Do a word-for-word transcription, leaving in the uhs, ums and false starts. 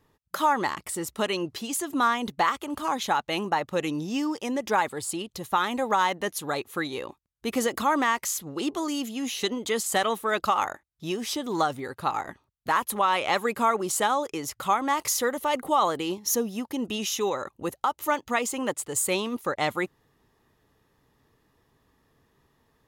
CarMax is putting peace of mind back in car shopping by putting you in the driver's seat to find a ride that's right for you. Because at CarMax, we believe you shouldn't just settle for a car. You should love your car. That's why every car we sell is CarMax certified quality, so you can be sure with upfront pricing that's the same for every